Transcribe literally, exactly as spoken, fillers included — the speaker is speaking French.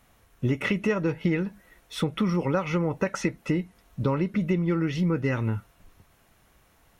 Les critères de Hill sont toujours largement acceptés dans l'épidémiologie moderne.